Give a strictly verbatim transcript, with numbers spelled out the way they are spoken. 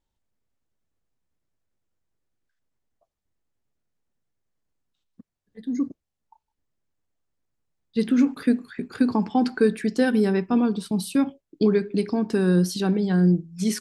J'ai toujours, j'ai toujours cru, cru, cru comprendre que Twitter, il y avait pas mal de censure, où le- les comptes, euh, si jamais il y a un discours